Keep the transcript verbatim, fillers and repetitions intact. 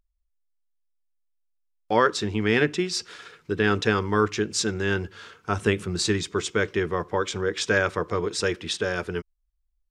Arts and Humanities, the downtown merchants, and then I think from the city's perspective, our Parks and Rec staff, our public safety staff, and